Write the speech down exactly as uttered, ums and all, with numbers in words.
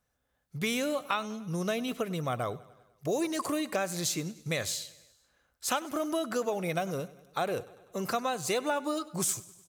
बेयो आं नुनायनिफोरनि मादाव बयनिख्रुइ गाज्रिसिन मेस। सानफ्रोमबो गोबाव नेनाङो आरो ओंखामा जेब्लाबो गुसु।